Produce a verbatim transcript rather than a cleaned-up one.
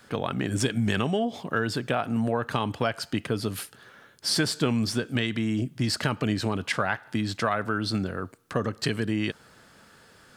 I mean, is it minimal, or has it gotten more complex because of systems that maybe these companies want to track these drivers and their productivity?